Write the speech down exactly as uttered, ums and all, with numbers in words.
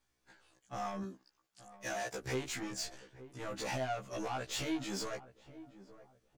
um, at the Patriots, you know, to have a lot of changes like